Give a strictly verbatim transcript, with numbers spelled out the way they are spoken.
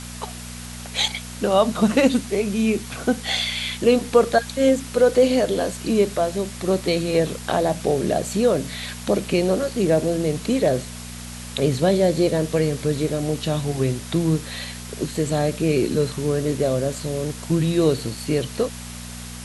No va a poder seguir. Lo importante es protegerlas y de paso proteger a la población, porque no nos digamos mentiras. Eso allá llegan, por ejemplo, llega mucha juventud. Usted sabe que los jóvenes de ahora son curiosos, ¿cierto?